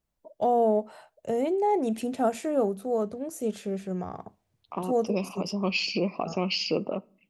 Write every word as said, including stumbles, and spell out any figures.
哦，诶，那你平常是有做东西吃是吗？啊，做东对，好西像是，好像是的。